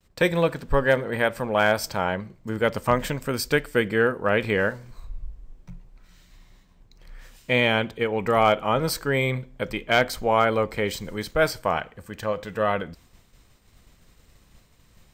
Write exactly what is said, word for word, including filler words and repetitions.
Taking a look at the program that we had from last time, we've got the function for the stick figure right here. And it will draw it on the screen at the X Y location that we specify. If we tell it to draw it at